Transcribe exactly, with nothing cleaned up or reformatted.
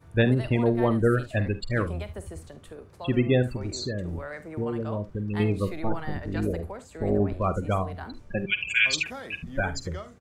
Then came a wonder and a terror. She began to descend, rolling off the nave of platform to the wall, rolled by the gods, and fasting.